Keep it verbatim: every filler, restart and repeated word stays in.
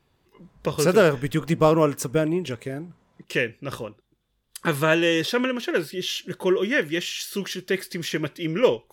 בסדר, בדיוק דיברנו על צבי הנינג'ה, כן? כן, נכון. אבל שם למשל, אז יש, לכל אויב יש סוג של טקסטים שמתאים לו.